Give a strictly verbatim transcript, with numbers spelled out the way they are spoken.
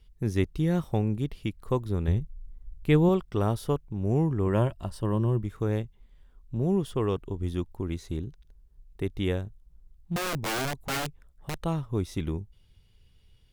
যেতিয়া সংগীত শিক্ষকজনে কেৱল ক্লাছত মোৰ ল'ৰাৰ আচৰণৰ বিষয়ে মোৰ ওচৰত অভিযোগ কৰিছিল তেতিয়া মই বৰিকৈ হতাশ হৈছিলোঁ।